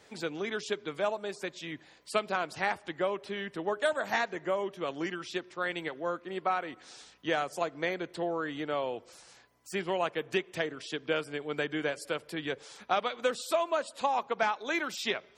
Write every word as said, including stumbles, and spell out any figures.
and leadership developments that you sometimes have to go to to work. Ever had to go to a leadership training at work? Anybody? Yeah, it's like mandatory, you know, seems more like a dictatorship, doesn't it, when they do that stuff to you? Uh, but there's so much talk about leadership.